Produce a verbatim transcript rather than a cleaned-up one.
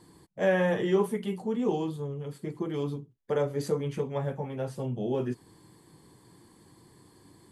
É, e eu fiquei curioso, eu fiquei curioso para ver se alguém tinha alguma recomendação boa.